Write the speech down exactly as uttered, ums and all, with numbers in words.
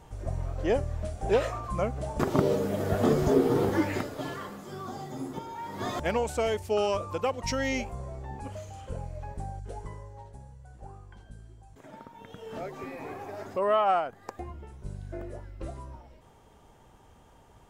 Yeah? Yeah? No? And also for the DoubleTree. Okay. Alright.